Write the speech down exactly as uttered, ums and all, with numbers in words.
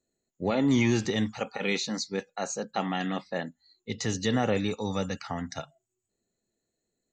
When used in preparations with acetaminophen, it is generally over the counter.